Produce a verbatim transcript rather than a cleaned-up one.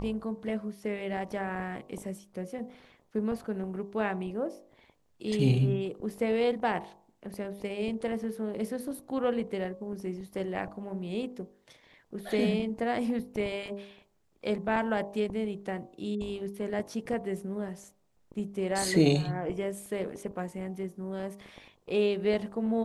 bien complejo usted ver allá esa situación. Fuimos con un grupo de amigos Sí, y usted ve el bar, o sea, usted entra, eso es, eso es oscuro literal, como usted dice, usted le da como miedito. Usted entra y usted, el bar lo atienden y tan, y usted las chicas desnudas, literal, o sí, sea, ellas se, se pasean desnudas, eh, ver cómo